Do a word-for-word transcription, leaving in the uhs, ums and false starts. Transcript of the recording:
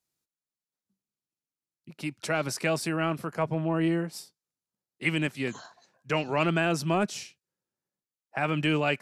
You keep Travis Kelce around for a couple more years, even if you don't run him as much. Have him do like